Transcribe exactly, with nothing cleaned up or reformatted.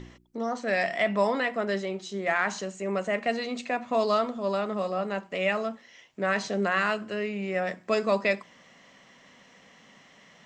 Nossa, é bom, né, quando a gente acha, assim, uma série que a gente fica rolando, rolando, rolando na tela, não acha nada e eh, põe qualquer